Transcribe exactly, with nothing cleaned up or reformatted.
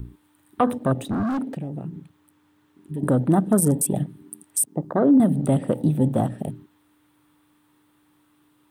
Odpocznij martrowa. Wygodna pozycja. Spokojne wdechy i wydechy.